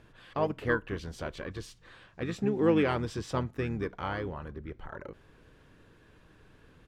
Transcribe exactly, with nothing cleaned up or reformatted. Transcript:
all the characters and such. I just, I just knew early on this is something that I wanted to be a part of.